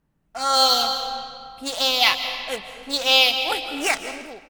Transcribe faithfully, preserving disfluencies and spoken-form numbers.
เออพีเออ่ะเออพีเออุ้ยเหี้ยยังไม่ถูก